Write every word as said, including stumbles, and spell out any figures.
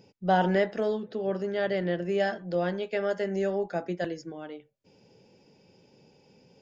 Barne produktu gordinaren erdia dohainik ematen diogu kapitalismoari.